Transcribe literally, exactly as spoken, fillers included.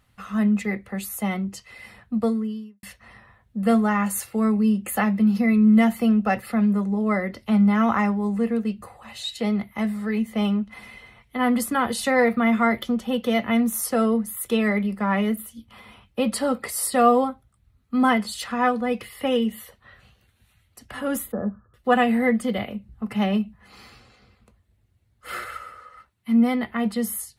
one hundred percent believe the last four weeks I've been hearing nothing but from the Lord, and now I will literally question everything, and I'm just not sure if my heart can take it. I'm so scared, you guys. It took so much childlike faith to post this, what I heard today, okay? And then I just,